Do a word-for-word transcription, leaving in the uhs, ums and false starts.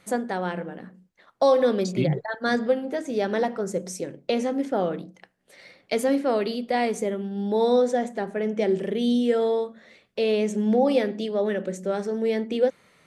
Santa Bárbara. Oh, no, mentira. Sí. La más bonita se llama La Concepción. Esa es mi favorita. Esa es mi favorita, es hermosa, está frente al río, es muy antigua. Bueno, pues todas son muy antiguas.